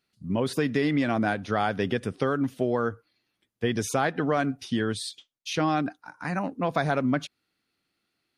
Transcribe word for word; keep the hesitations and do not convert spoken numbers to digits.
mostly Damian on that drive. They get to third and four. They decide to run Pierce. Sean, I don't know if I had a much